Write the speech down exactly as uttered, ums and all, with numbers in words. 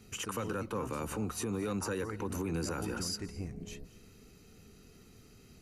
kwadratowa, funkcjonująca jak podwójny zawias.